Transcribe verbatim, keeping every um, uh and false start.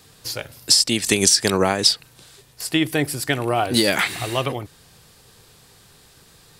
Say. Steve thinks it's going to rise. Steve thinks it's going to rise. Yeah. I love it when